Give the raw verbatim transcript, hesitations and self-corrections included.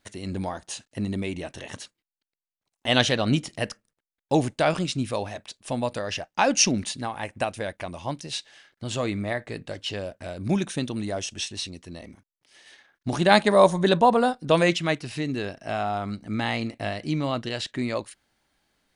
in de markt en in de media terecht. En als jij dan niet het overtuigingsniveau hebt van wat er als je uitzoomt nou eigenlijk daadwerkelijk aan de hand is, dan zal je merken dat je uh, het moeilijk vindt om de juiste beslissingen te nemen. Mocht je daar een keer weer over willen babbelen, dan weet je mij te vinden. Uh, mijn uh, e-mailadres kun je ook